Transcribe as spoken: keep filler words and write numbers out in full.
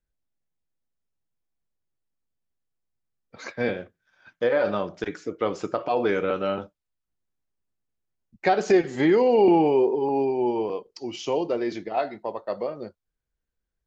É, é, não, tem que ser pra você tá pauleira, né? Cara, você viu o, o, o show da Lady Gaga em Copacabana?